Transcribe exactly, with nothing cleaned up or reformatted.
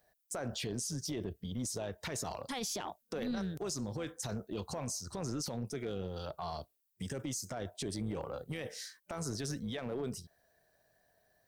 占全世界的比例实在太少了，太小。对，嗯、那为什么会产有矿石？矿石是从这个啊、呃、比特币时代就已经有了，因为当时就是一样的问题。